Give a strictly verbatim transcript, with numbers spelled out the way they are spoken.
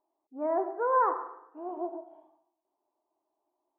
有树。